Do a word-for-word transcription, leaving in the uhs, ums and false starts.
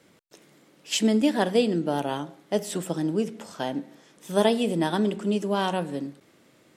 Kecmen-d iɣerdayen n berra ad ssufɣen wid n uxxam, teḍra yid-neɣ am nekkni d Waɛraben.